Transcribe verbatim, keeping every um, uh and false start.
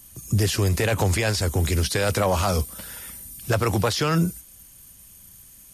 de su entera confianza, con quien usted ha trabajado. La preocupación